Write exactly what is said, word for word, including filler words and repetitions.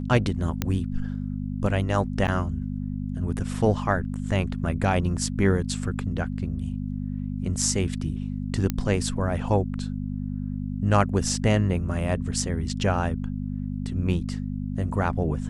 I did not weep, but I knelt down, and with a full heart thanked my guiding spirits for conducting me in safety to the place where I hoped, notwithstanding my adversary's jibe, to meet and grapple with